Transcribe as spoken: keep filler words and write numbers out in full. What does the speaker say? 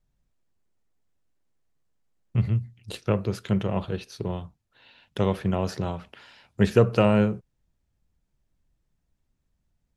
Mhm. Ich glaube, das könnte auch echt so darauf hinauslaufen. Und ich glaube, da